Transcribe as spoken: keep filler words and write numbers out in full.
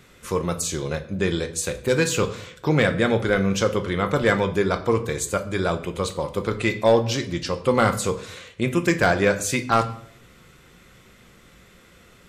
formazione delle sette. Adesso, come abbiamo preannunciato prima, parliamo della protesta dell'autotrasporto, perché oggi, diciotto marzo, in tutta Italia si ha